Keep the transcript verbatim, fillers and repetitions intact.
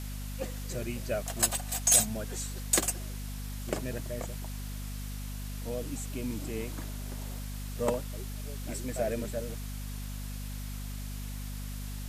छरी, चाकू, चम्मच इसमें रखा है सर। और इसके नीचे एक ड्रॉर, इसमें सारे मसाले